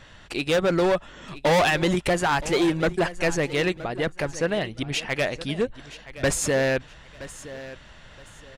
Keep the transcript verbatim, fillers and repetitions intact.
اجابه اللي هو اه اعملي كذا هتلاقي المبلغ كذا جالك بعديها بكام سنه، يعني دي مش حاجه اكيده. بس بس